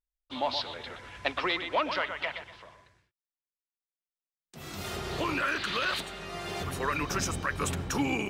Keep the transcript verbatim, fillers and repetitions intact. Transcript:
Oscillator and create one gigantic frog. One egg left? For a nutritious breakfast, two